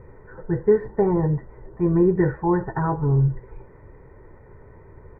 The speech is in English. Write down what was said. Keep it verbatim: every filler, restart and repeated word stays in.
With this band, they made their fourth album,